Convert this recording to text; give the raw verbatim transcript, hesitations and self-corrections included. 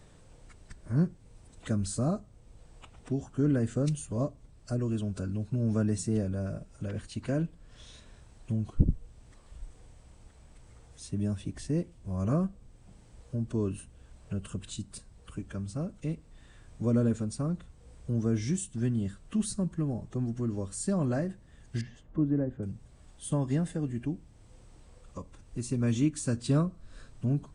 Hein, comme ça, pour que l'iPhone soit à l'horizontale. Donc nous on va laisser à la, à la verticale. Donc c'est bien fixé, voilà. On pose notre petit truc comme ça et voilà l'iPhone cinq. On va juste venir tout simplement, comme vous pouvez le voir, c'est en live, juste poser l'iPhone sans rien faire du tout. Hop, et c'est magique, ça tient. Donc